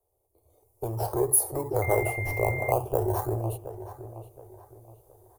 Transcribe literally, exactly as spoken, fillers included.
Im Sturzflug erreichen Sternadler Geschwindigkeiten.